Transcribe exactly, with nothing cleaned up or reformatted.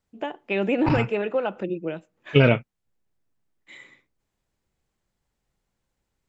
que no tiene nada Ajá, que ver con las películas. claro.